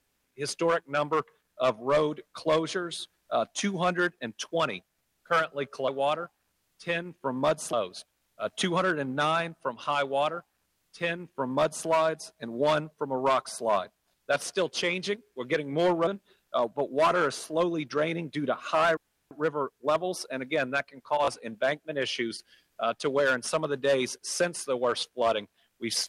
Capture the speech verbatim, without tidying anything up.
historic number of road closures, uh, two hundred twenty currently close water, ten from mudslides, uh, two hundred nine from high water, ten from mudslides, and one from a rock slide. That's still changing. We're getting more rain, uh, but water is slowly draining due to high river levels, and again, that can cause embankment issues uh, to where in some of the days since the worst flooding, we've